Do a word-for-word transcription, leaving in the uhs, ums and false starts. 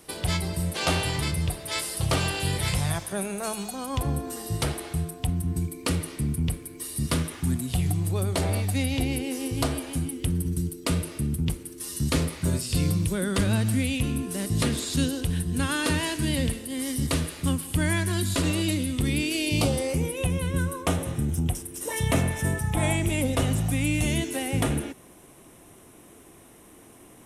In the moment when you were revealed, 'cause you were a dream that you should not have been, a fantasy real. Gave me this beating, babe.